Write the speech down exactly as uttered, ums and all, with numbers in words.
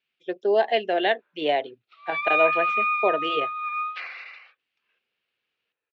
Fluctúa el dólar diario, hasta dos veces por día.